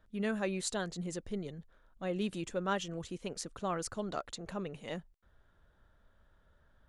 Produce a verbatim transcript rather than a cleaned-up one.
You know how you stand in his opinion. I leave you to imagine what he thinks of Clara's conduct in coming here.